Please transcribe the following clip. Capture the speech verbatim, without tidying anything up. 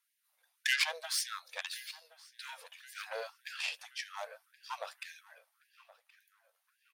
Eugène de Sainte qualifie d'œuvre d'une valeur architecturale remarquable.